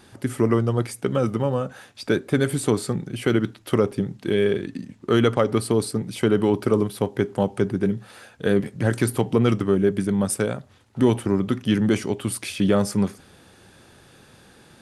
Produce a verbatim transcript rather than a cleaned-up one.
aktif rol oynamak istemezdim ama işte teneffüs olsun, şöyle bir tur atayım. Ee, öğle paydası olsun, şöyle bir oturalım, sohbet muhabbet edelim. Ee, herkes toplanırdı böyle bizim masaya. Bir otururduk, yirmi beş otuz kişi yan sınıf